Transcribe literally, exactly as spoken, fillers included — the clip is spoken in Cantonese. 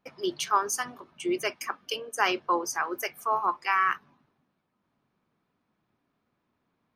列創新局主席及經濟部首席科學家